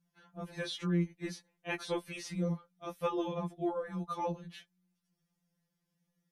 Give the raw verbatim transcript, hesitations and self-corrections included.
of History, is ex officio a Fellow of Oriel College.